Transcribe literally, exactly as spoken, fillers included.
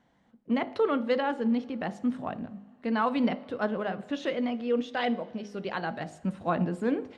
Neptun und Widder sind nicht die besten Freunde. Genau wie Neptun oder Fische-Energie und Steinbock nicht so die allerbesten Freunde sind.